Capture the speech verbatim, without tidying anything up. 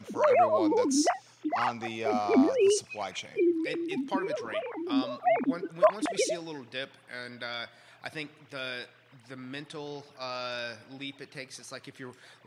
for everyone that's on the, uh, the supply chain. It, it, part of it's right. Um, when, once we see a little dip, and uh, I think the the mental uh, leap it takes, it's like if you're